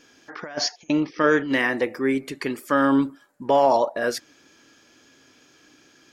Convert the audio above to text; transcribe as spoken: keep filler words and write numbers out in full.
Press King Ferdinand agreed to confirm Ball as